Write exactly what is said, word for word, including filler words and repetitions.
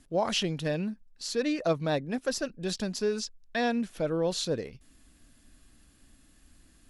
Washington, city of magnificent distances and federal city.